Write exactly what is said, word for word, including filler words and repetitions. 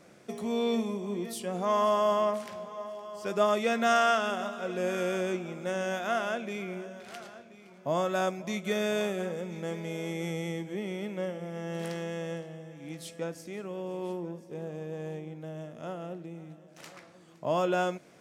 کوچه ها صدای نعلی نعلی عالم دیگه نمیبینه هیچ کسی رو عین علی عالم